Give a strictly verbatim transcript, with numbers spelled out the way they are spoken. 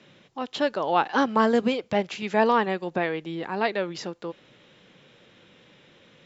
Orchard got what ah Marmalade Pantry very long I never go back already I like the risotto